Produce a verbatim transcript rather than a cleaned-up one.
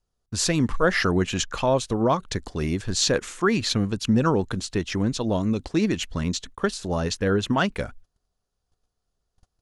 The same pressure which has caused the rock to cleave has set free some of its mineral constituents along the cleavage planes to crystallize there as mica.